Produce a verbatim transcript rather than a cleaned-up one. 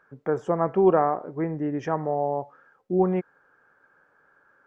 per sua natura, quindi diciamo unico.